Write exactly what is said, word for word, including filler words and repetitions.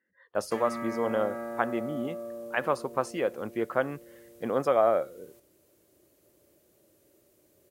dass sowas wie so eine Pandemie einfach so passiert. Und wir können in unserer